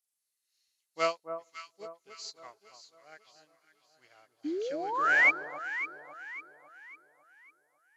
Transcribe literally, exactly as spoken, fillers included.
Well, well, flip this compound fraction. We have a kilogram.